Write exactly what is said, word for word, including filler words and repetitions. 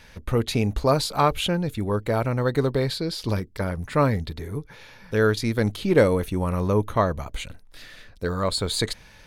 a Protein Plus option if you work out on a regular basis, like I'm trying to do. There's even keto if you want a low-carb option. There are also six